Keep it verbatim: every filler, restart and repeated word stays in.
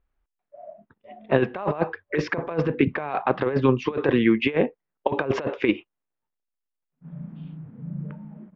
El tàvec és capaç de picar a través d'un suèter lleuger o calçat fi.